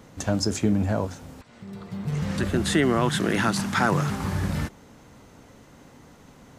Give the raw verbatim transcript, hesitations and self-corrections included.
in terms of human health. The consumer ultimately has the power.